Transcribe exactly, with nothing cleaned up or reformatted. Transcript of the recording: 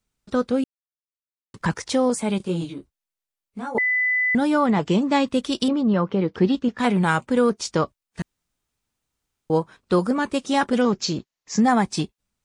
とと拡張されている。なお、このような現代的意味におけるクリティカルなアプローチと、をドグマ的アプローチ、すなわち、